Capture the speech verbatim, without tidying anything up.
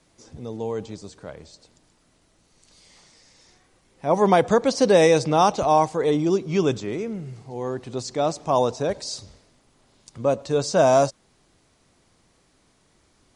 in the Lord Jesus Christ. However, my purpose today is not to offer a eulogy or to discuss politics, but to assess